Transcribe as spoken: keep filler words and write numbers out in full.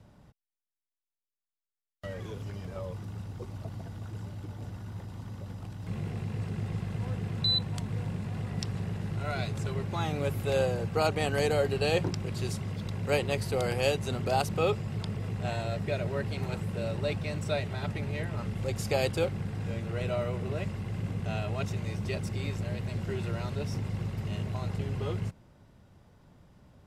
Alright, yes, we need help. Alright, so we're playing with the broadband radar today, which is right next to our heads in a bass boat. Uh, I've got it working with the Lake Insight mapping here on Lake Skiatook, doing the radar overlay, uh, watching these jet skis and everything cruise around us, and pontoon boats.